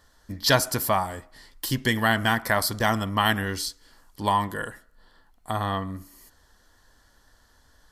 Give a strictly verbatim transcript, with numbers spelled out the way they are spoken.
justify keeping Ryan Mountcastle down in the minors longer. Um,